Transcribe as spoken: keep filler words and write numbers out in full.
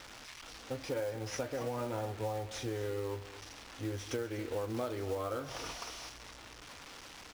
Okay, in the second one I'm going to use dirty or muddy water.